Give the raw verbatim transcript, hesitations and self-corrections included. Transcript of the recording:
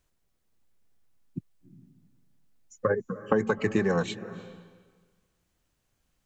فايتك فايتك كتير يا باشا.